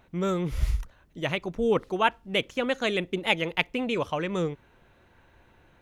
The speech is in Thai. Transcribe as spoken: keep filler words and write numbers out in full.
มึงอย่าให้กูพูดกูว่าเด็กที่ยังไม่เคยเรียนปริ้นแอคยัง acting ดีกว่าเขาเลยมึง